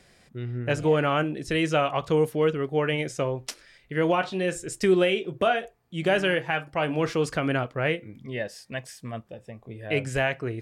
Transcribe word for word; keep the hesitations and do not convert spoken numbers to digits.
mm-hmm. that's going on. Today's uh, October fourth, we're recording it. So if you're watching this, it's too late, but you guys are have probably more shows coming up, right? Yes. Next month, I think we have. Exactly.